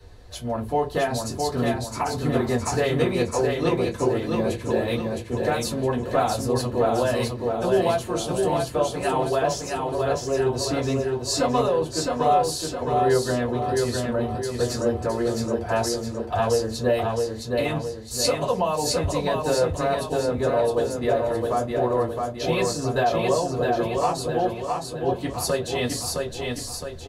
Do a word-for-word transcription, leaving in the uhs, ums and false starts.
Morning forecast. It's going to be hot and humid again today. Maybe a little bit colder than yesterday. We've got some morning clouds. Those will go away. Then we'll watch for some storms developing out west, out west later this evening. Some of those could cross over Rio Grande. We could see some rain places like Del Rio and Pass later today. And some of the models hinting at the perhaps we'll get all the way to the I thirty-five corridor. Chances of that are low, but they're possible. We'll keep a slight chance. Slight chance. Slight chance.